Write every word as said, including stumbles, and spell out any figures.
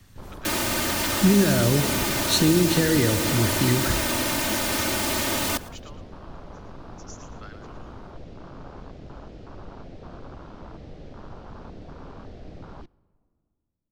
No, singing karaoke with you.